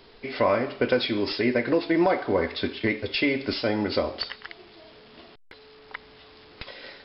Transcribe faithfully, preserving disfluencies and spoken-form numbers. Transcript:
deep fried, but as you will see, they can also be microwaved to achieve the same result.